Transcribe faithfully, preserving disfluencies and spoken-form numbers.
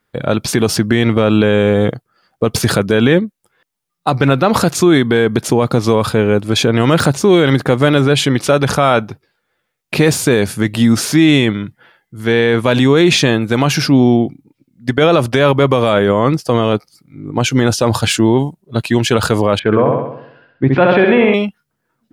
על פסילוסיבין ועל, ועל פסיכדלים, הבן אדם חצוי בצורה כזו או אחרת, ושאני אומר חצוי, אני מתכוון לזה שמצד אחד, כסף וגיוסים ו-valuation, זה משהו שהוא דיבר עליו די הרבה ברעיון, זאת אומרת, משהו מן הסתם חשוב לקיום של החברה שלו. מצד שני,